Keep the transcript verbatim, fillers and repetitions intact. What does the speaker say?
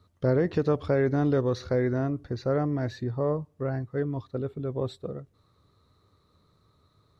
برای کتاب خریدن، لباس خریدن، پسرم مسیحا رنگهای مختلف لباس دارد.